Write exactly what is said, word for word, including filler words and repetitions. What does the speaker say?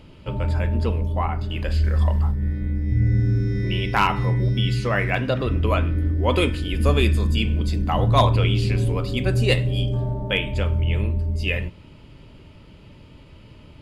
这个沉重话题的时候了。你大可不必率然地论断我对痞子为自己母亲祷告这一事所提的建议被证明简